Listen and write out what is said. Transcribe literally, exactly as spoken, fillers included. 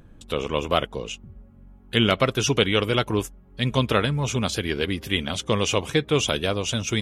Todos los barcos. En la parte superior de la cruz encontraremos una serie de vitrinas con los objetos hallados en su